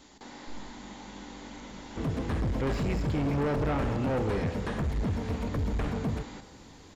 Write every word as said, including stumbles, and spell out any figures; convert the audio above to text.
Российские мелодрамы новые.